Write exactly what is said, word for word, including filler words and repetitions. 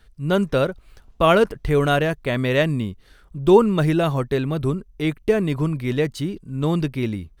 नंतर पाळत ठेवणाऱ्या कॅमेऱ्यांनी दोन महिला हॉटेलमधून एकट्या निघून गेल्याची नोंद केली.